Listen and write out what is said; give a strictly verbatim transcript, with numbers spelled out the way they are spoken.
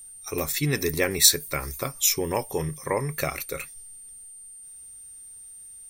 Alla fine degli anni settanta suonò con Ron Carter.